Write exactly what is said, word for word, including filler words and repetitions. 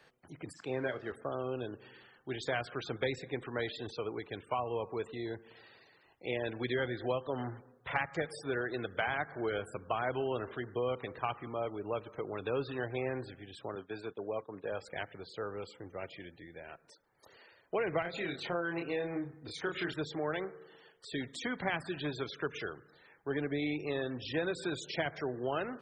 You can scan that with your phone, and we just ask for some basic information so that we can follow up with you. And we do have these welcome packets that are in the back with a Bible and a free book and coffee mug. We'd love to put one of those in your hands. If you just want to visit the welcome desk after the service, we invite you to do that. I want to invite you to turn in the Scriptures this morning to two passages of Scripture. We're going to be in Genesis chapter one,